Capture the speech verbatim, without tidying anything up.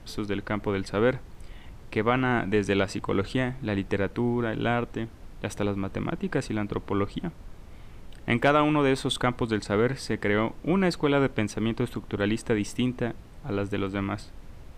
Estos del campo del saber, que van a, desde la psicología, la literatura, el arte, hasta las matemáticas y la antropología. En cada uno de esos campos del saber se creó una escuela de pensamiento estructuralista distinta a las de los demás.